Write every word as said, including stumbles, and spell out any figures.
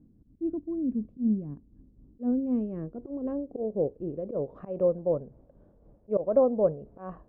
พี่ก็พูดอย่างนี้ทุกทีอ่ะแล้วไงอ่ะก็ต้องมานั่งโกหกอีกแล้วเดี๋ยวใครโดนบ่นโยก็โดนบ่นอีกปะ